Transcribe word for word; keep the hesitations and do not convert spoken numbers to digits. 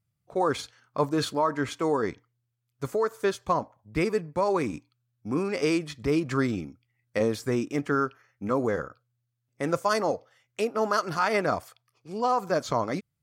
course of this larger story. The Fourth Fist Pump, David Bowie, Moon Age Daydream, as they enter nowhere. And the final, Ain't No Mountain High Enough. Love that song. I